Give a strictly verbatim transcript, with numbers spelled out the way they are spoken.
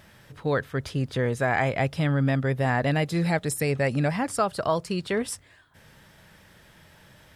Support for teachers. I, I can remember that. And I do have to say that, you know, hats off to all teachers.